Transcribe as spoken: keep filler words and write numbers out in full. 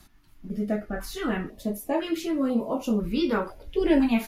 Gdy tak patrzyłem, przedstawił się moim oczom widok, który mnie